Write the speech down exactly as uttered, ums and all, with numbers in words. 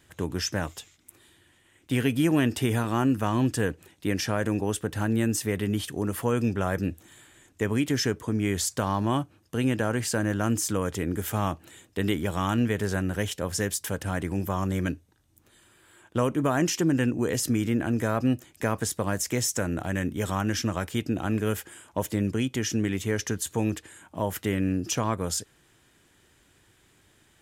gesperrt. Die Regierung in Teheran warnte, die Entscheidung Großbritanniens werde nicht ohne Folgen bleiben. Der britische Premier Starmer bringe dadurch seine Landsleute in Gefahr, denn der Iran werde sein Recht auf Selbstverteidigung wahrnehmen. Laut übereinstimmenden U S-Medienangaben gab es bereits gestern einen iranischen Raketenangriff auf den britischen Militärstützpunkt auf den Chagos.